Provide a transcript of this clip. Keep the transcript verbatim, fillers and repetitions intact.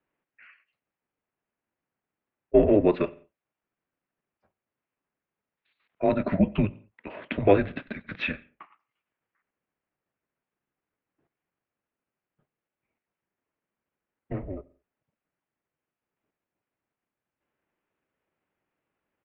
어, 어, 맞아. 아, 근데 그것도 돈 많이 들 텐데, 그치? 어, 어.